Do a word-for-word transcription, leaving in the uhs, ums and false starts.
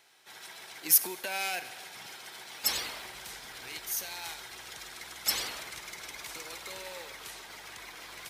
scooter, rickshaw, toto,